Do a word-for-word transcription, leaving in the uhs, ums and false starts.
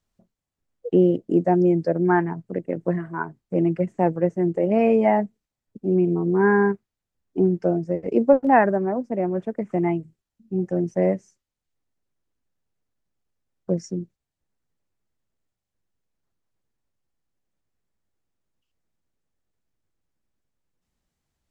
y, y también tu hermana, porque pues ajá, tienen que estar presentes ellas y mi mamá. Entonces, y pues la verdad me gustaría mucho que estén ahí. Entonces, pues sí.